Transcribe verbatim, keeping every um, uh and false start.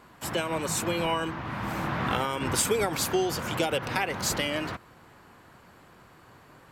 It's down on the swing arm. Um, the swing arm spools if you got a paddock stand.